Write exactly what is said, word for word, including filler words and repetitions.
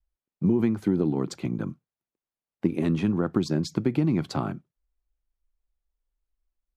moving through the Lord's kingdom. The engine represents the beginning of time.